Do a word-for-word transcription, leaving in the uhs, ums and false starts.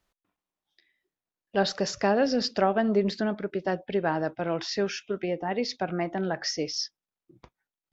Les cascades es troben dins d'una propietat privada però els seus propietaris permeten l'accés.